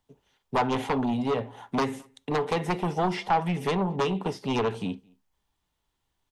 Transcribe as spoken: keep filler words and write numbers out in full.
da minha família, mas não quer dizer que eu vou estar vivendo bem com esse dinheiro aqui.